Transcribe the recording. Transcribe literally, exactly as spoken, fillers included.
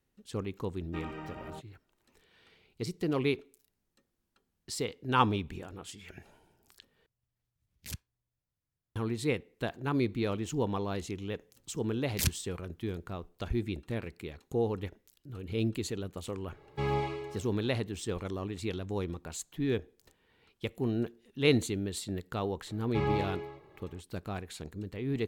Se oli kovin miellyttävä asia. Ja sitten oli se Namibian asia. Oli se, että Namibia oli suomalaisille Suomen Lähetysseuran työn kautta hyvin tärkeä kohde noin henkisellä tasolla. Ja Suomen Lähetysseuralla oli siellä voimakas työ. Ja kun lensimme sinne kauaksi Namibiaan tuhatyhdeksänsataakahdeksankymmentäyhdeksän,